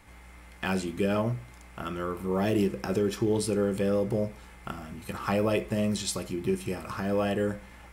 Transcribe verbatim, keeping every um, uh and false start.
as you go. Um, there are a variety of other tools that are available. Um, you can highlight things just like you would do if you had a highlighter.